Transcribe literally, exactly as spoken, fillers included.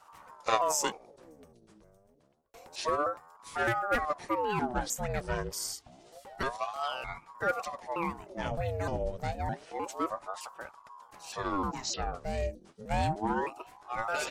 Etsy. Sure, for premier wrestling events. If I'm going to Premier League now, we know that you're a huge Liverpool fan. So, so they, they would,